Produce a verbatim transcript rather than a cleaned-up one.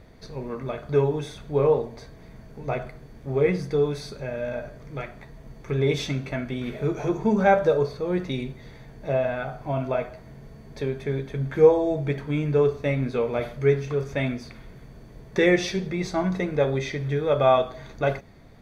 or like those world, like where's those uh, like relation can be, who who, who have the authority uh, on like to, to, to go between those things or like bridge those things. There should be something that we should do about like